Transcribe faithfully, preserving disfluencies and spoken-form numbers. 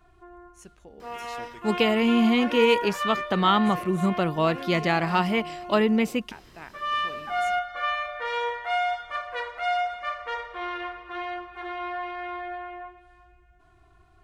वो कह रहे हैं कि इस वक्त तमाम मफरूज़ों पर गौर किया जा रहा है और इनमें से